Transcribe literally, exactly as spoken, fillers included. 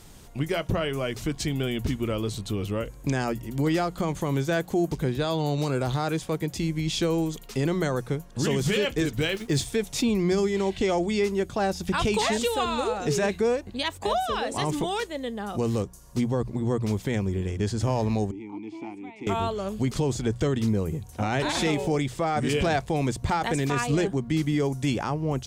We got probably like fifteen million people that listen to us, right? Now, where y'all come from, is that cool? Because y'all on one of the hottest fucking T V shows in America. So it's, it's, it, baby. It's fifteen million, okay? Are we in your classification? Of course you are. Is that good? Yeah, of course. That's more than enough. Well, look, we work we working with family today. This is Harlem over here on this side of the table. Harlem. We closer to thirty million, all right? Oh. Shade forty-five, this yeah. platform is popping and it's lit with B B O D. I want